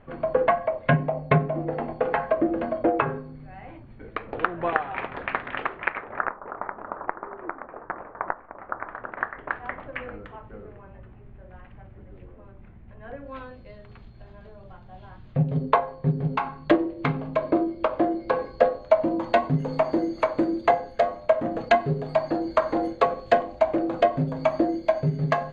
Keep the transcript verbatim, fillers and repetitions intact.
Another one is another batala.